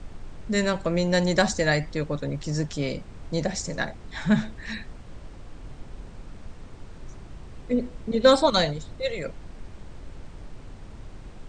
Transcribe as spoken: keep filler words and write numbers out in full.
で、なんかみんなに出してないっていうことに気づき、に出してない。え、に出さないにしてるよ。